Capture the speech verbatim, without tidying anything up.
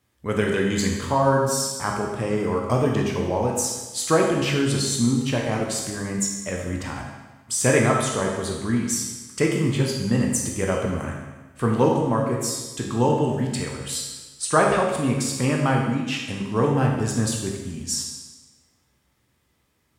Whether they're using cards, Apple Pay, or other digital wallets, Stripe ensures a smooth checkout experience every time. Setting up Stripe was a breeze, taking just minutes to get up and running. From local markets to global retailers, Stripe helps me expand my reach and grow my business with ease.